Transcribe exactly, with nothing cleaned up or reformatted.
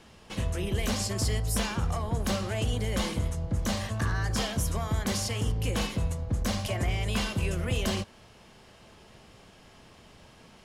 Relationships are overrated. I just wanna shake it. Can any of you really